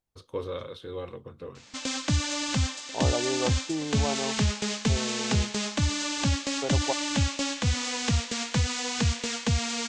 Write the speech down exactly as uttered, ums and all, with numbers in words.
Las cosas, Eduardo, cuéntame. Hola Diego, sí, bueno, eh, pero